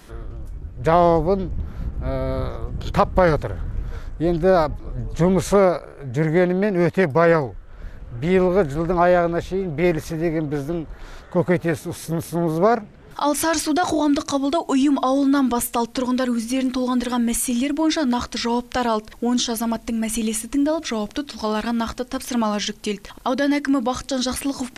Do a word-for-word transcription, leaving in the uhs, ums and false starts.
жауабын таппай отыр. Енді жұмысы жүргенімен өте баяу. Биылғы жылдың аяғына шейін берілсе деген біздің көкейтес ұсынысымыз бар. Ал Сарысуда қоғамдық қабылдау ұйым ауылынан басталды. Тұрғындар өздерін толғандырған мәселелер бойынша нақты жауаптар алды. он үш азаматтың мәселесі тыңдалып, жауапты тұлғаларға нақты тапсырмалар жүктелді. Аудан әкімі Бақытжан Жақсылықов